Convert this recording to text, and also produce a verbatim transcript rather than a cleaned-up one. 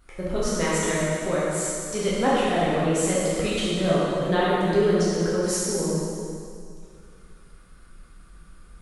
The postmaster of the forts did it much better when he sent to preach a bill of neither the doings of the Cove School